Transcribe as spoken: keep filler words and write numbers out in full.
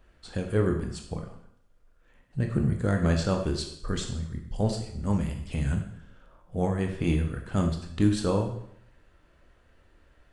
have ever been spoiled, and I couldn't regard myself as personally repulsive, no man can, or if he ever comes to do so,